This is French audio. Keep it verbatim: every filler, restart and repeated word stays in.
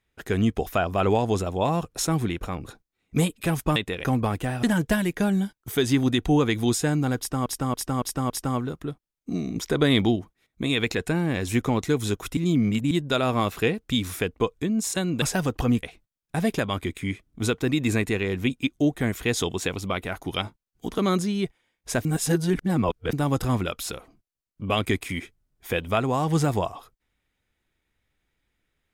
reconnu pour faire valoir vos avoirs sans vous les prendre. Mais quand vous pensez à compte bancaire, dans le temps à l'école, là, vous faisiez vos dépôts avec vos scènes dans la petite, en, petite, en, petite, en, petite, en, petite enveloppe. Là. Hum, c'était bien beau. Mais avec le temps, ce vieux compte-là vous a coûté des milliers de dollars en frais, puis vous ne faites pas une scène de ça à votre premier prêt. Avec la Banque Q, vous obtenez des intérêts élevés et aucun frais sur vos services bancaires courants. Autrement dit, ça fait du la mort dans votre enveloppe, ça. Banque Q, faites valoir vos avoirs.